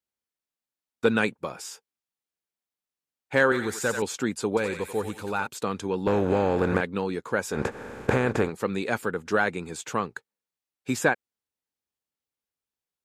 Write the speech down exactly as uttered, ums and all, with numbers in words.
The night bus. Harry was several streets away before he collapsed onto a low wall in Magnolia Crescent, panting from the effort of dragging his trunk. He sat